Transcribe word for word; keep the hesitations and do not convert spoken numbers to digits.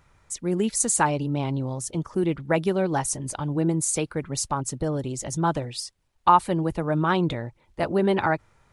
Relief Society manuals included regular lessons on women's sacred responsibilities as mothers, often with a reminder that women are